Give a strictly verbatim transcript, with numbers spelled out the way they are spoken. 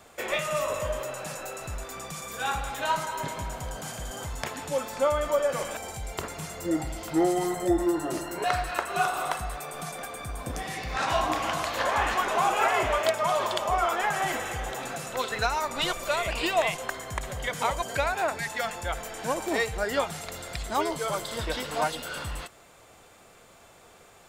Expulsão, hein, Moreno? Expulsão, hein, Moreno? Pô, tem que dar uma aguinha pro cara aqui, ó. Água pro cara. Aqui, ó. Aí, ó. Não, não. Aqui, aqui.